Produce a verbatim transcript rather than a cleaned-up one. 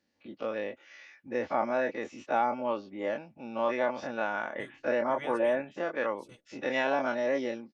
poquito de de fama de que sí estábamos bien, no digamos en la extrema Vivías bien, opulencia, pero sí. sí tenía la manera y él